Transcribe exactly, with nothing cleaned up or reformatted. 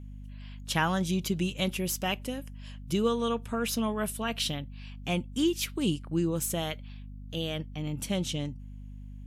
Challenge you to be introspective, do a little personal reflection, and each week we will set an, an intention